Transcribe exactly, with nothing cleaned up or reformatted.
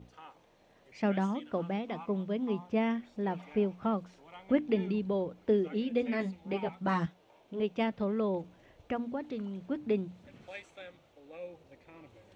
Sau đó, cậu bé đã cùng với người cha là Phil Cox quyết định đi bộ từ Ý đến Anh để gặp bà. Người cha thổ lộ, trong quá trình quyết định,